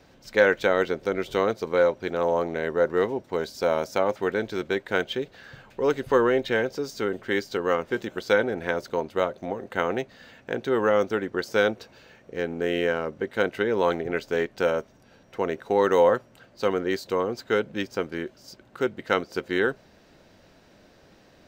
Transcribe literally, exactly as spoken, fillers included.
Scattered showers and thunderstorms developing along the Red River will push uh, southward into the Big Country. We're looking for rain chances to increase to around fifty percent in Haskell and Throckmorton County and to around thirty percent in the uh, Big Country along the Interstate uh, twenty corridor. Some of these storms could be some could become severe.